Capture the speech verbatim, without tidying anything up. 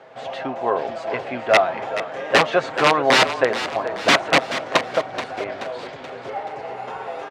two worlds if you die. They'll just go to the last save point. That's how fucked up this game is.